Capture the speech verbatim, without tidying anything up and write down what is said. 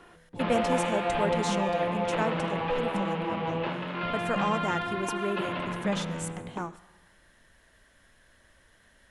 He bent his head toward his shoulder and tried to look pitiful and humble, but for all that he was radiant with freshness and health.